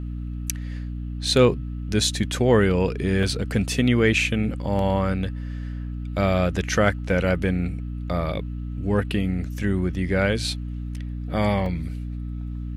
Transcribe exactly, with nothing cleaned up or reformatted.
So this tutorial is a continuation on uh, the track that I've been uh, working through with you guys. Um,